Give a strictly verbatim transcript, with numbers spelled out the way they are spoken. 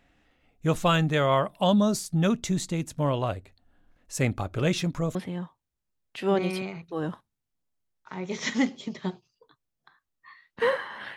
you'll find there are almost no two states more alike. Same population profile. 보세요. 주원이 네. 뭐요? 알겠습니다.